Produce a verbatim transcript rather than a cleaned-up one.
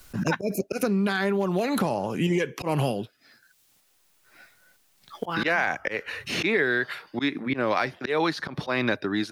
That's, that's a nine one one call. You get put on hold. Wow. Yeah, here we, you know, I they always complain that the reason